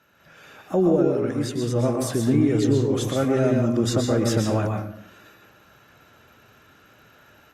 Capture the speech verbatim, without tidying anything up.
أول رئيس وزراء صيني يزور أستراليا منذ سبع سنوات.